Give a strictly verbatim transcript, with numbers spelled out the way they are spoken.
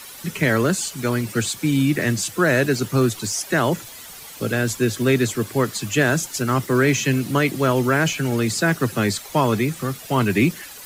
careless, going for speed and spread as opposed to stealth. But as this latest report suggests, an operation might well rationally sacrifice quality for quantity.